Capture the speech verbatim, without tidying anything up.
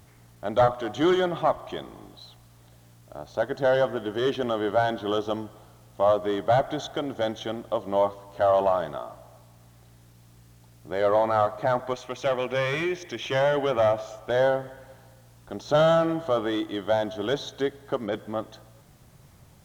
and Doctor Julian Hopkins, uh, Secretary of the Division of Evangelism for the Baptist Convention of North Carolina. They are on our campus for several days to share with us their concern for the evangelistic commitment